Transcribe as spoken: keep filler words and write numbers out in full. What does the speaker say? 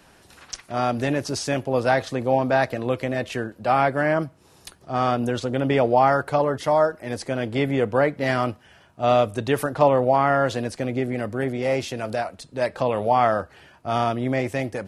Um, then it's as simple as actually going back and looking at your diagram. Um, there's going to be a wire color chart, and it's going to give you a breakdown of the different color wires, and it's going to give you an abbreviation of that, that color wire. Um, you may think that